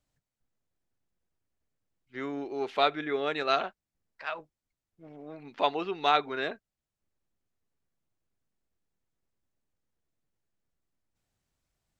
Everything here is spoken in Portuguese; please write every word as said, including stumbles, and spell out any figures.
Viu o Fábio Leone lá? Ca- O o famoso mago, né?